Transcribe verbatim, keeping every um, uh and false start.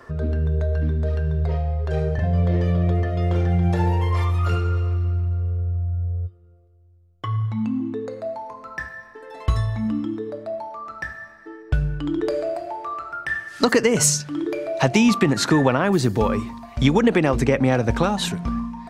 Look at this. Had these been at school when I was a boy, you wouldn't have been able to get me out of the classroom.